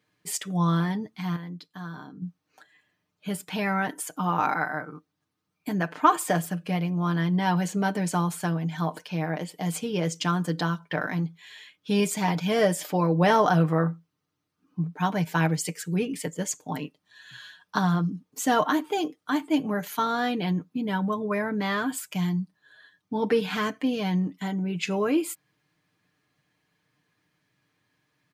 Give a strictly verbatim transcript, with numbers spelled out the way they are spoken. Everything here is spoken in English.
one, and um, his parents are in the process of getting one. I know his mother's also in healthcare as, as he is. John's a doctor, and he's had his for well over probably five or six weeks at this point. Um, so I think, I think we're fine, and, you know, we'll wear a mask and we'll be happy and, and rejoice.